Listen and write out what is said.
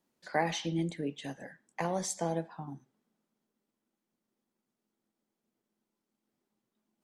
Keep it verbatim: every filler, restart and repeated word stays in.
crashing into each other. Alice thought of home.